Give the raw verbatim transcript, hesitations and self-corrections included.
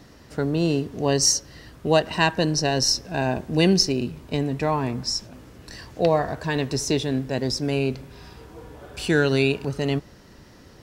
For me was what happens as uh, whimsy in the drawings, or a kind of decision that is made purely with an